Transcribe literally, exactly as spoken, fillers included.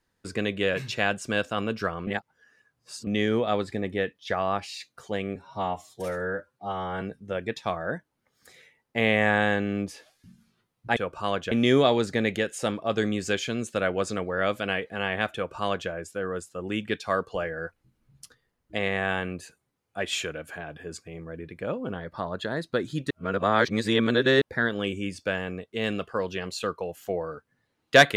was going to get Chad Smith on the drum. Yeah. Knew I was going to get Josh Klinghoffer on the guitar. And I have to apologize. I knew I was going to get some other musicians that I wasn't aware of. And I, and I have to apologize. There was the lead guitar player, and I should have had his name ready to go, and I apologize, but he did. Apparently he's been in the Pearl Jam circle for decades.